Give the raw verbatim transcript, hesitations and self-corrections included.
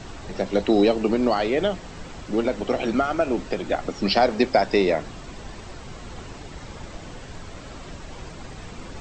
يتفلتوه ياخدوا منه عينه، بيقول لك بتروح المعمل وبترجع، بس مش عارف دي بتاعت ايه يعني.